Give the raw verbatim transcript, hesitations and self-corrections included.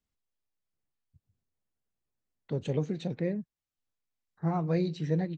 तो चलो फिर चलते हैं. हाँ वही चीज है ना कि